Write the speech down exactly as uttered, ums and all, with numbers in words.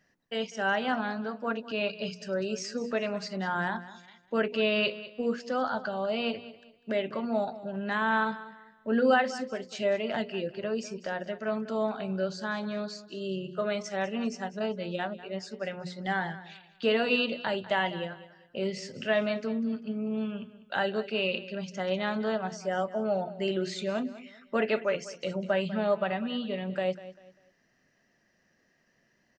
Te estaba llamando porque estoy súper emocionada, porque justo acabo de ver como una, un lugar súper chévere al que yo quiero visitar de pronto en dos años y comenzar a organizarlo desde ya, me tiene súper emocionada. Quiero ir a Italia, es realmente un, un- algo que, que me está llenando demasiado como de ilusión, porque pues es un país nuevo para mí, yo nunca he